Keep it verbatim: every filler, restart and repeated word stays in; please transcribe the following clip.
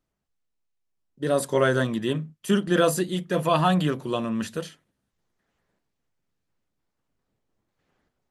Biraz kolaydan gideyim. Türk lirası ilk defa hangi yıl kullanılmıştır?